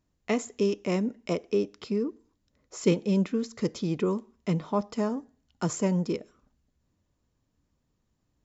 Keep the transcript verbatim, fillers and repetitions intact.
S A M At eight Q, Saint Andrew's Cathedral and Hotel Ascendere.